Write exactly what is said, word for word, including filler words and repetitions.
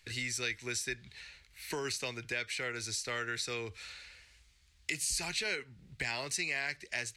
He's like listed first on the depth chart as a starter. So it's such a balancing act as